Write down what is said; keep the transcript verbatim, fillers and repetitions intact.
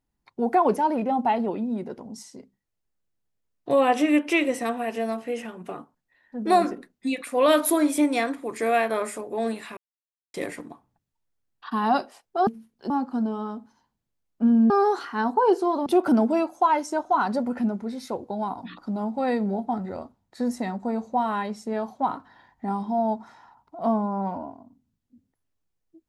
我干我家里一定要摆有意义的东西。哇，这个这个想法真的非常棒。那是的，就你除了做一些粘土之外的手工，你还些什么？还呃那可能嗯还会做的就可能会画一些画，这不可能不是手工啊，可能会模仿着之前会画一些画，然后嗯。